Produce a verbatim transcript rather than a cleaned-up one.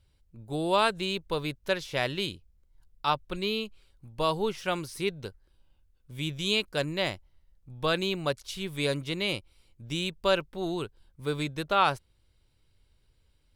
गोवा दी पवित्तर शैली अपनी बहुश्रमसिद्ध विधियें कन्नै बनी मच्छी व्यंजनें दी भरपूर विविधता आस्तै